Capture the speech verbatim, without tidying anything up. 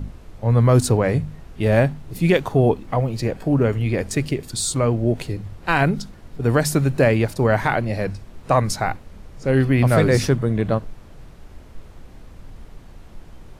on the motorway, yeah, if you get caught, I want you to get pulled over and you get a ticket for slow walking. And for the rest of the day, you have to wear a hat on your head, dunce hat, so everybody knows. I think they should bring the dun.